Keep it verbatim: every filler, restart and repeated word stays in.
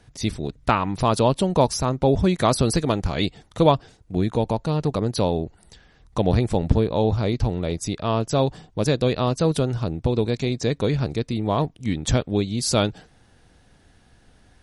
似乎淡化咗中國散布虛假信息嘅問題。佢話每個國家都咁樣做。國務卿蓬佩奧喺同嚟自亞洲或者係對亞洲進行報道嘅記者舉行嘅電話圓桌會議上，